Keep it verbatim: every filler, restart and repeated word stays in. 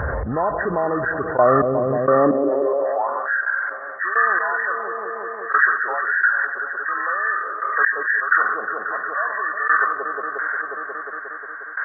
not to manage the phone, and